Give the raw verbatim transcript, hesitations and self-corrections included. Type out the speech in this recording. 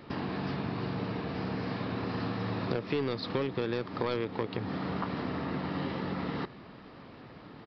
Афина, сколько лет Клаве Коке?